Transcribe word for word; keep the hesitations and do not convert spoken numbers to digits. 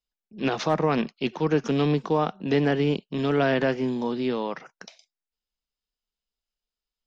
Nafarroan ikur ekonomikoa denari nola eragingo dio horrek?